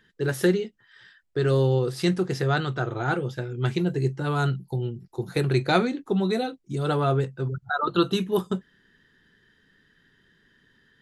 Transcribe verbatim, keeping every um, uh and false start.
de la serie, pero siento que se va a notar raro. O sea, imagínate que estaban con, con Henry Cavill como Geralt y ahora va a, haber- va a estar otro tipo.